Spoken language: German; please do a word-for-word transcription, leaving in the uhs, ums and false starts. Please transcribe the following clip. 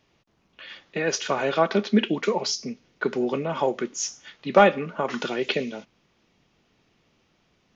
Er ist verheiratet mit Ute Osten, geborene Haubitz. Die beiden haben drei Kinder.